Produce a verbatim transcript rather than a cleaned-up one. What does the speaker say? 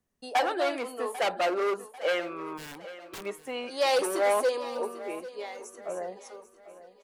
I don't know if it's still Sabalo's. Um, if it's still yeah, it's still the same. Okay, yeah, it's still the same. So